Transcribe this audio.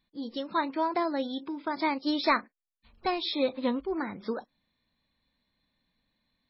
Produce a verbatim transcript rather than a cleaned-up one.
已经换装到了一部分战机上，但是仍不满足。